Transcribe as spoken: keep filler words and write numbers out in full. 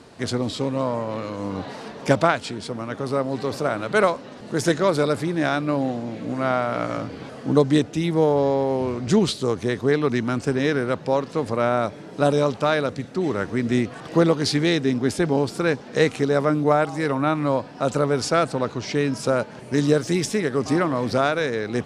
che se non sono capaci, insomma è una cosa molto strana, però queste cose alla fine hanno una, un obiettivo giusto, che è quello di mantenere il rapporto fra la realtà e la pittura, quindi quello che si vede in queste mostre è che le avanguardie non hanno attraversato la coscienza degli artisti, che continuano a usare le